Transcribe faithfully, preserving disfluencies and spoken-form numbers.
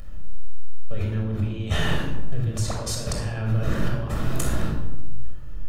like, you know, would be a good skill set to have, but